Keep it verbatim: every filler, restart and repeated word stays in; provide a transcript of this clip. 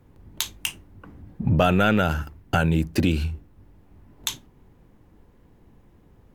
Banana and a tree.